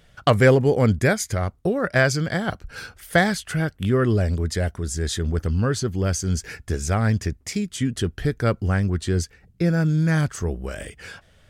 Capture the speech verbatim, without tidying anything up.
Available on desktop or as an app. Fast-track your language acquisition with immersive lessons designed to teach you to pick up languages in a natural way.